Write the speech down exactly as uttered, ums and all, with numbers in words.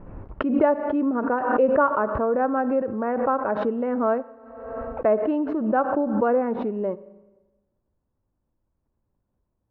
कित्याक की म्हाका एका आठवड्या मागीर मेळपाक आशिल्लें हय. पॅकींग सुद्दां खूब बरें आशिल्लें.